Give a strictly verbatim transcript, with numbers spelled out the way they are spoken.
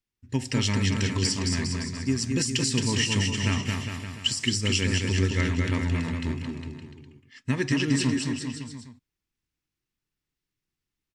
Powtarzaniem tego samego jest bezczasowością praw. Wszystkie zdarzenia podlegają prawu natury. Nawet jeżeli są